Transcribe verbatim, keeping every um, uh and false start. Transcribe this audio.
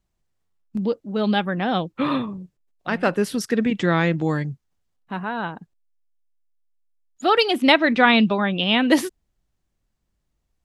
w- we'll never know. I thought this was going to be dry and boring. Haha. Voting is never dry and boring, Anne. This